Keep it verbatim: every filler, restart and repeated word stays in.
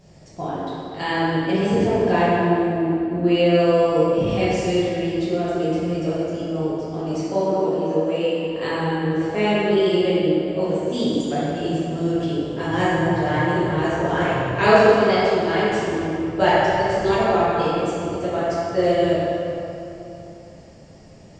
spot. Um, and he's the type of guy who will have surgery two hours later when he's off his emails on his phone, or he's away um, with family, even overseas, but he is working. Angazi kanjani, angazi why. I also do that to my team, but it's not about them. It's it's about the